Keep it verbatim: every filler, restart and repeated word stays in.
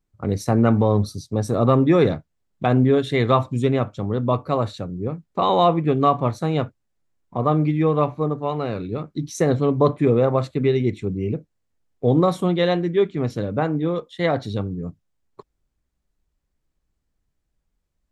Hani senden bağımsız. Mesela adam diyor ya, ben diyor şey raf düzeni yapacağım buraya, bakkal açacağım diyor. Tamam abi diyor, ne yaparsan yap. Adam gidiyor raflarını falan ayarlıyor. İki sene sonra batıyor veya başka bir yere geçiyor diyelim. Ondan sonra gelen de diyor ki mesela ben diyor şey açacağım diyor.